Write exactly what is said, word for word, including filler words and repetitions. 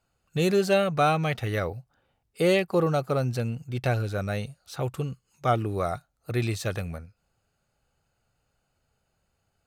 नै रोजा बा मायथाइयाव ए. करुणाकरनजों दिथाहोजानाय सावथुन बालुआ रिलीज जादोंमोन।